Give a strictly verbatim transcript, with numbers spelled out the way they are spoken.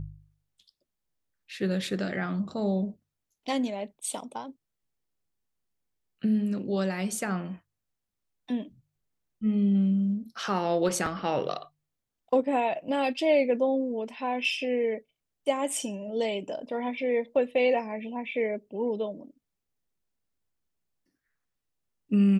是的，是的。然后，那你来想吧。嗯，我来想。嗯嗯，好，我想好了。，OK，那这个动物它是家禽类的，就是它是会飞的，还是它是哺乳动物呢？